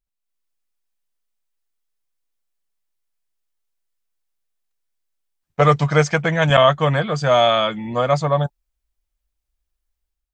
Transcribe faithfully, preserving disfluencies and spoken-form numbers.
Pero ¿tú crees que te engañaba con él? O sea, no era solamente...